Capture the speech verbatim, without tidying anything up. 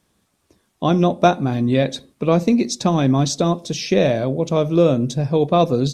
I'm not Batman yet, but I think it's time I start to share what I've learned to help others